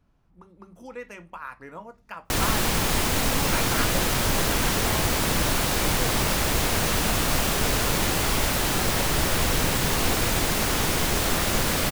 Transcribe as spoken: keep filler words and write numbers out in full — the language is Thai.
มึงมึงพูดได้เต็มปากเลยนะว่ากลับบ้าน